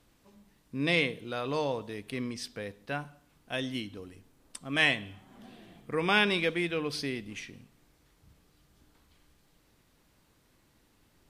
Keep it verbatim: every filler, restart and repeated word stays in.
né la lode che mi spetta agli idoli. Amen. Amen. Romani capitolo sedici.